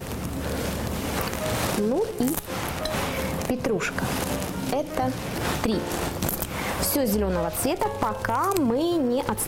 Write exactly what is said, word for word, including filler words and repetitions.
Ну и петрушка. Это три. Все зеленого цвета, пока мы не отставим.